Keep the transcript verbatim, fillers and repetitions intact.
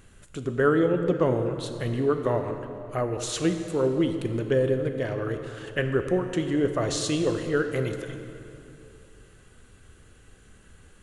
After the burial of the bones, and you are gone, I will sleep for a week in the bed in the gallery, and report to you if I see or hear anything.